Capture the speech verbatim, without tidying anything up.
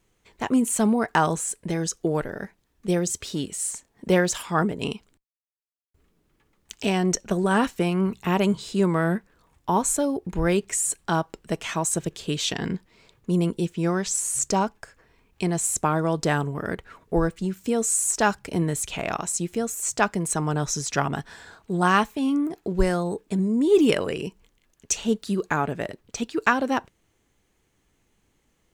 That means somewhere else there's order, there's peace, there's harmony. And the laughing, adding humor, also breaks up the calcification, meaning if you're stuck in a spiral downward, or if you feel stuck in this chaos, you feel stuck in someone else's drama, laughing will immediately take you out of it, take you out of that.